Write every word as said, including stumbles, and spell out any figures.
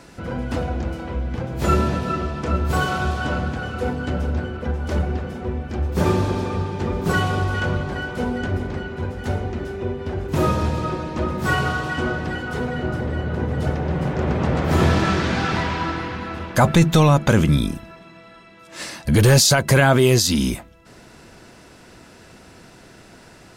Kapitola první. Kde sakra vězí?